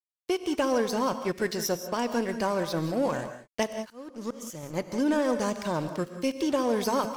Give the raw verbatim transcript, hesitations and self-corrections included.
fifty dollars off your purchase of five hundred dollars or more. That's code LISTEN at Blue Nile dot com for fifty dollars off